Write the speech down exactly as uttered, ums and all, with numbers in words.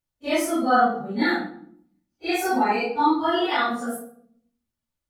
त्यसो गरौँ होइन त्यसो भए तँ कहिले आउँछस्